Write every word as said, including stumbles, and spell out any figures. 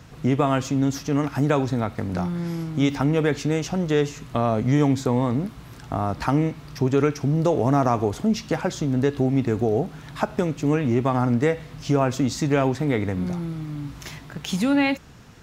예방할 수 있는 수준은 아니라고 생각합니다. 음. 이 당뇨 백신의 현재 유용성은 당 조절을 좀 더 원활하고 손쉽게 할 수 있는 데 도움이 되고 합병증을 예방하는 데 기여할 수 있으리라고 생각이 됩니다. 음. 그 기존의